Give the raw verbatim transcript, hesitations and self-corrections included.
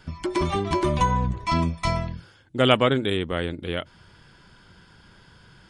Ga labarin ɗaya bayan ɗaya.